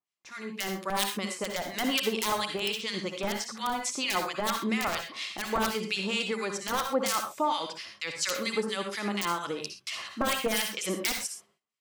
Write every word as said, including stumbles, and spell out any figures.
Attorney Ben Brafman said that many of the allegations against Weinstein are without merit, and while his behavior was not without fault, there certainly was no criminality. My guest is an ex